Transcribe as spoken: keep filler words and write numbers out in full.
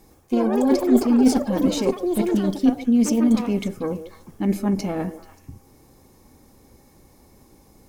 The award continues a partnership between Keep New Zealand Beautiful and Fonterra.